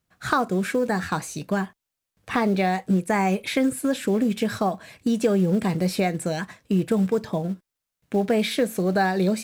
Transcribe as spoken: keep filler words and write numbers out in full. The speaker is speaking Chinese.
好读书的好习惯，盼着你在深思熟虑之后，依旧勇敢地选择与众不同，不被世俗的流行